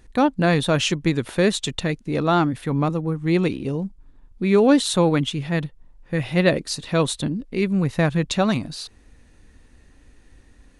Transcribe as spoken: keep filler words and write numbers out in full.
God knows I should be the first to take the alarm if your mother were really ill. We always saw when she had her headaches at Helston, even without her telling us.